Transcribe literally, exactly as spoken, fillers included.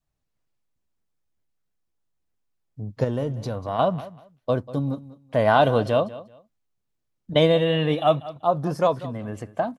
गलत जवाब। और तुम तैयार हो जाओ। नहीं नहीं नहीं नहीं नहीं, अब अब दूसरा ऑप्शन नहीं मिल सकता।